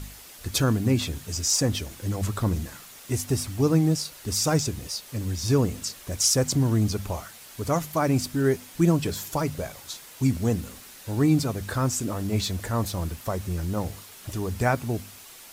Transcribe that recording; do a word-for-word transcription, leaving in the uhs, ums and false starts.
Determination is essential in overcoming them. It's this willingness, decisiveness, and resilience that sets Marines apart. With our fighting spirit, we don't just fight battles, we win them. Marines are the constant our nation counts on to fight the unknown. And through adaptable